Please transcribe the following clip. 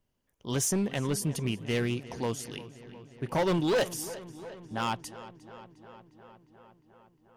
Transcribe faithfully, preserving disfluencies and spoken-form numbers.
Listen and listen to me very closely. We call them lifts, not